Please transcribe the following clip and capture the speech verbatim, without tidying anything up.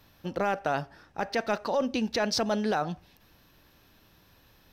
kontrata at saka kaunting chance man lang